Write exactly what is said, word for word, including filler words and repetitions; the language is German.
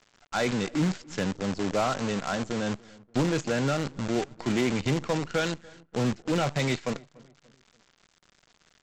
eigene Impfzentren sogar in den einzelnen Bundesländern, wo Kollegen hinkommen können und unabhängig von